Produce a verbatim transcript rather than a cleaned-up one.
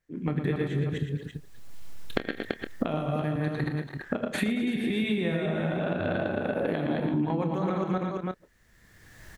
مجد في في يعني موضوع